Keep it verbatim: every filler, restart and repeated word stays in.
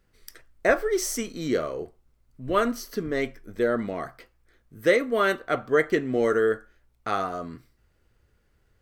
Every C E O wants to make their mark. They want a brick and mortar um,